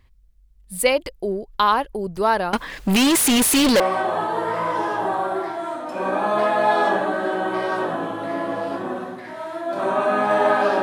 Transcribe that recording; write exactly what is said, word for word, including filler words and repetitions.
Z O R O ਦੁਆਰਾ ਵੀ ਸੀ ਸੀ